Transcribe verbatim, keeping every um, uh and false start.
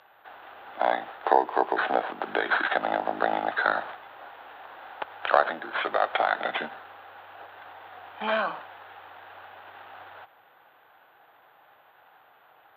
I called Corporal Smith at the base. He's coming over and bringing the car. Oh, I think it's about time, don't you? No.